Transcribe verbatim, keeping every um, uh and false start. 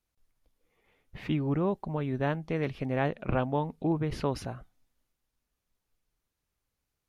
Figuró como ayudante del general Ramón V. Sosa.